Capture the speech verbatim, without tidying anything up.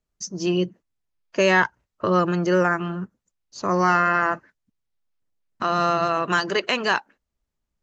masjid kayak eh, menjelang sholat eh, maghrib eh enggak